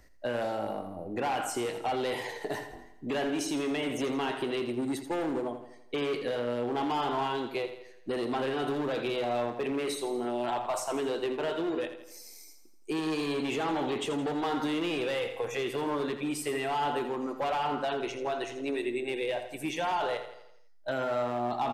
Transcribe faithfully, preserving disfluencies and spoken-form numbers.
eh, grazie alle grandissimi mezzi e macchine di cui dispongono, e eh, una mano anche delle madre natura che ha permesso un abbassamento delle temperature, e diciamo che c'è un buon manto di neve, ecco, ci sono delle piste nevate con quaranta, anche cinquanta centimetri di neve artificiale. Uh,